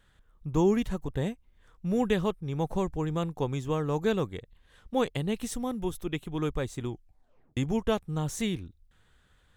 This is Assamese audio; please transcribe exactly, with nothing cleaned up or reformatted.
দৌৰি থাকোঁতে মোৰ দেহত নিমখৰ পৰিমাণ কমি যোৱাৰ লগে লগে মই এনে কিছুমান বস্তু দেখিবলৈ পাইছিলোঁ যিবোৰ তাত নাছিল।